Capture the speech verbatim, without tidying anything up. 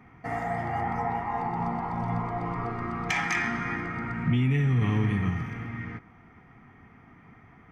峰を仰げば